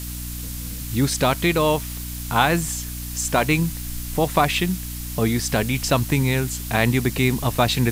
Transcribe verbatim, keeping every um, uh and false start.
You started off as studying for fashion, or you studied something else and you became a fashion